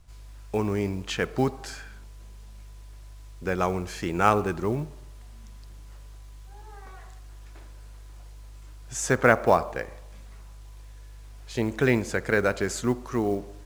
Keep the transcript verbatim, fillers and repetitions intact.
unui început de la un final de drum? Se prea poate. Și înclin să cred acest lucru